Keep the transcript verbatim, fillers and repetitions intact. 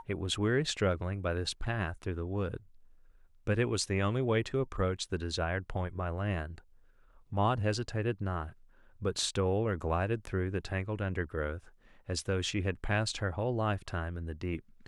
It was weary struggling by this path through the wood, but it was the only way to approach the desired point by land. Maud hesitated not, but stole or glided through the tangled undergrowth, as though she had passed her whole lifetime in the deep.